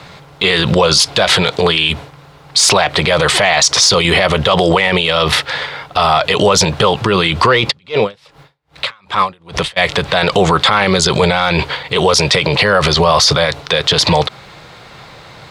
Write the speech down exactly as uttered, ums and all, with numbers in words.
it was definitely slapped together fast. So you have a double whammy of uh, it wasn't built really great to begin with, compounded with the fact that then over time as it went on, it wasn't taken care of as well. So that, that just multiplied.